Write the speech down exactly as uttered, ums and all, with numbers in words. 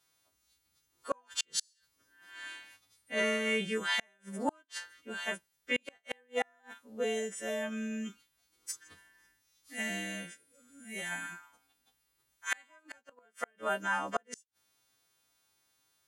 gorgeous. Uh, you have wood, you have bigger area with um, uh, yeah, I haven't got the word for it right now, but it's